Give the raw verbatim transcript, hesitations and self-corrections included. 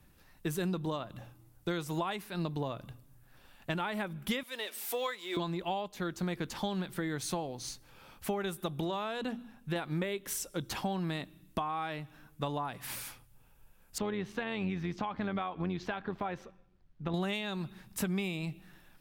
is in the blood. There is life in the blood. And I have given it for you on the altar to make atonement for your souls. For it is the blood that makes atonement by the life. So what he's saying, he's, he's talking about when you sacrifice the lamb to me,